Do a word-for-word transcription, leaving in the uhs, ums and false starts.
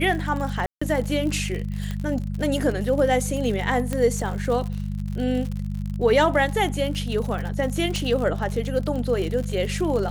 认他们还是在坚持，那那你可能就会在心里面暗自的想说，嗯，我要不然再坚持一会儿呢？再坚持一会儿的话，其实这个动作也就结束了。